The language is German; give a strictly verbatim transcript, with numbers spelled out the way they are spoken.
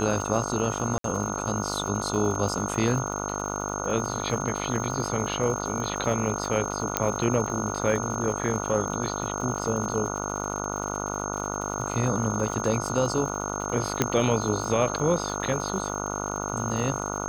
Vielleicht warst du da schon mal und kannst uns so was empfehlen? Also ich habe mir viele Videos angeschaut und ich kann uns halt so ein paar Dönerbuden zeigen, die auf jeden Fall richtig gut sein sollen. Okay, und um welche denkst du da so? Es gibt einmal so Sarkos, kennst du's? Nee.